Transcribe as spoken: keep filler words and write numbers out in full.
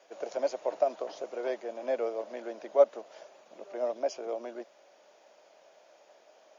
de trece meses, por tanto, se prevé que en enero de dos mil veinticuatro, en los primeros meses de dos mil veinticuatro,